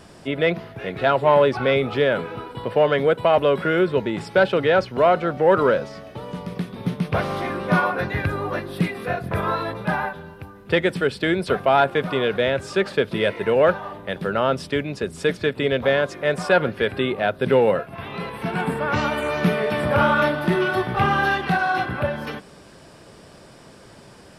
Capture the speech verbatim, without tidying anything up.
Evening in Cal Poly's main gym. Performing with Pablo Cruz will be special guest Roger Borderis. What you gonna do when she says goodbye? Tickets for students are five fifty in advance, six fifty at the door, and for non-students it's six fifty in advance and seven fifty at the door.